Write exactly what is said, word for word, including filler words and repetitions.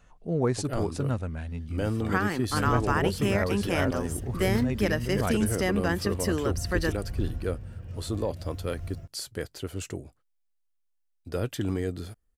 Always supports another man in uniform. Prime on all body care and candles. Then get a fifteen-stem bunch of tulips for just... att kriga och soldathantverkets bättre förstå. Där till med